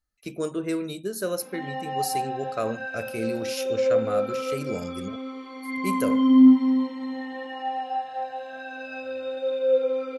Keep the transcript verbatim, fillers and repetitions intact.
que quando reunidas elas permitem você invocar um- aquele o, ch- o chamado Shenlong, né? Então,